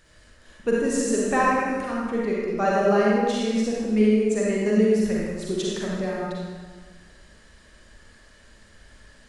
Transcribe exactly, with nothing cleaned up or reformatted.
But this is emphatically contradicted by the language used at the meetings and in the newspapers which have come down to